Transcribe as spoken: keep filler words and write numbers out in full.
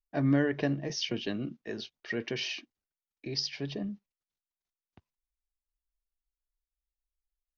American estrogen is British estrogen.